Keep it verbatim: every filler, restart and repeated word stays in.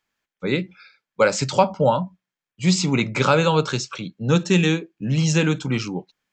Vous voyez? Voilà, ces trois points, juste si vous les gravez dans votre esprit, notez-le, lisez-le tous les jours.